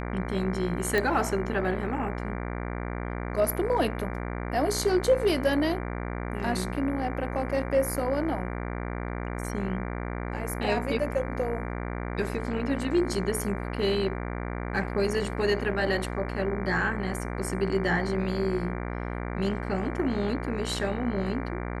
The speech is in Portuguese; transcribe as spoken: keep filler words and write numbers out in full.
Entendi. E você gosta do trabalho remoto? Gosto muito. É um estilo de vida, né? Acho que não é pra qualquer pessoa, não. Sim. Mas pra É, eu vida fico, que eu tô. eu fico muito dividida, assim, porque a coisa de poder trabalhar de qualquer lugar, né? Essa possibilidade me, me encanta muito, me chama muito.